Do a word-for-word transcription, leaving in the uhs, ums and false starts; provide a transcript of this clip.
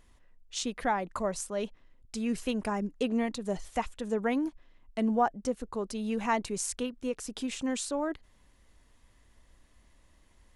she cried coarsely. "Do you think I'm ignorant of the theft of the ring, and what difficulty you had to escape the executioner's sword?"